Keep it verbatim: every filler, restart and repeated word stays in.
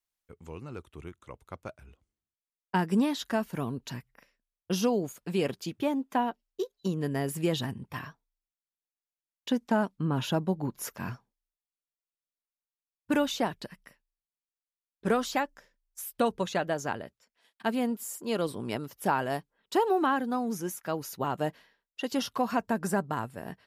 wolne lektury kropka pe el. Agnieszka Frączek. Żółw wierci pięta i inne zwierzęta. Czyta Masza Bogucka. Prosiaczek. Prosiak sto posiada zalet, a więc nie rozumiem wcale, czemu marną zyskał sławę. Przecież kocha tak zabawę,